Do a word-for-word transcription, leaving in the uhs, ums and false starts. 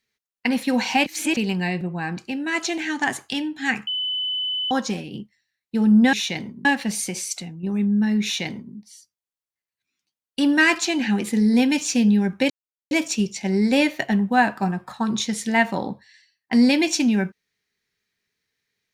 And if your head is feeling overwhelmed, imagine how that's impacting your body, your nervous system, your emotions. Imagine how it's limiting your ability to live and work on a conscious level and limiting your